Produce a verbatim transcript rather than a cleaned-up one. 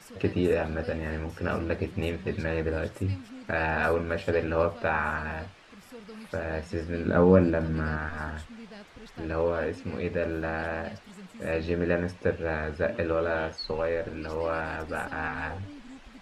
كتير عامة، يعني ممكن أقول لك اتنين في دماغي دلوقتي. آه، أول مشهد اللي هو بتاع في السيزون الأول، لما اللي هو اسمه ايه ده، اللي جيمي لانستر زق الولد الصغير اللي هو بقى